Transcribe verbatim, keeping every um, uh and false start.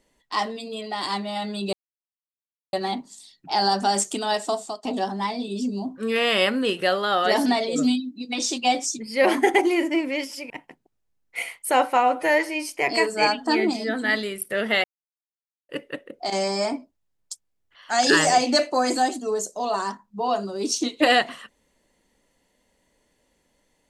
A menina, a minha amiga, né? Ela fala que não é fofoca, é jornalismo. É, amiga, Jornalismo lógico. investigativo. Jornalismo investigativo. Só falta a gente ter a carteirinha de Exatamente. jornalista, o resto. É. Aí, Ai. aí depois nós duas, olá, boa noite.